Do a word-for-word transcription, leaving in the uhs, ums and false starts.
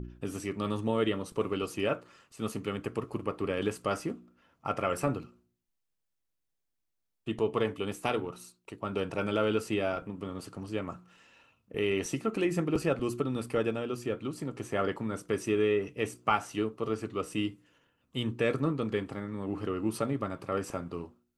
Es decir, no nos moveríamos por velocidad, sino simplemente por curvatura del espacio, atravesándolo. Tipo, por ejemplo, en Star Wars, que cuando entran a la velocidad, no- bueno, no sé cómo se llama. Eh, sí creo que le dicen velocidad luz, pero no es que vayan a velocidad luz, sino que se abre como una especie de espacio, por decirlo así, interno, en donde entran en un agujero de gusano y van atravesando.